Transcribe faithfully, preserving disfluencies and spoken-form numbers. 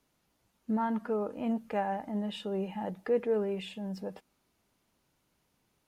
Manco Inca initially had good relations with